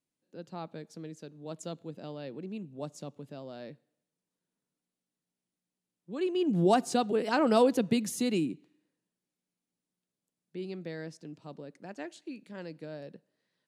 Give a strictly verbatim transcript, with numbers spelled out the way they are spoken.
a topic. Somebody said, what's up with L A? What do you mean, what's up with L A? What do you mean, what's up with... I don't know. It's a big city. Being embarrassed in public. That's actually kind of good.